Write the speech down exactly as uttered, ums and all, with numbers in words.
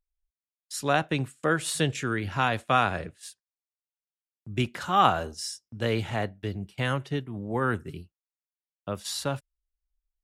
slapping first century high fives because they had been counted worthy of suffering